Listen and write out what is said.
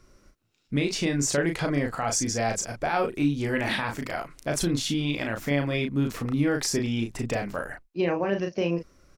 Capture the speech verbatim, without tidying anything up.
Mei Qian started coming across these ads about a year and a half ago. That's when she and her family moved from New York City to Denver. You know, one of the things